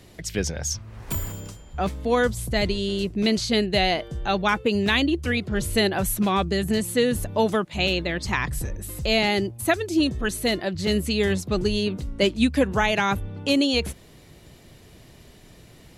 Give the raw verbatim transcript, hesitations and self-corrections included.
business. A Forbes study mentioned that a whopping ninety-three percent of small businesses overpay their taxes. And seventeen percent of Gen Zers believed that you could write off any expense